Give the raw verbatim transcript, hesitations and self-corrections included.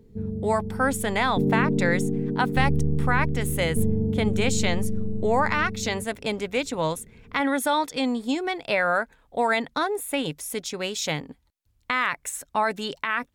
or personnel factors affect practices, conditions, or actions of individuals and result in human error or an unsafe situation. Acts are the act